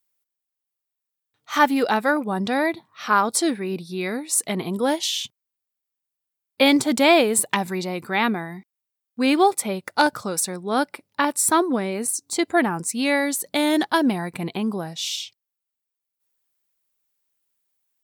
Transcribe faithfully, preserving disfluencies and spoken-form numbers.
Have you ever wondered how to read years in English? In today's Everyday Grammar, we will take a closer look at some ways to pronounce years in American English.